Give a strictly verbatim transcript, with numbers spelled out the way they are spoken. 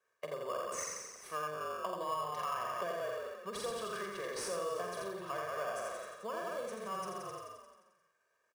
in the woods for a long time, but we're social creatures, so that's really hard for us. One of the things I found so